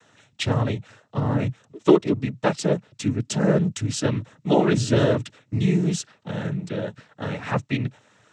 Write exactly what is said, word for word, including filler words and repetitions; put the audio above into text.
Charlie, I thought it would be better to return to some more reserved news, and uh, I have been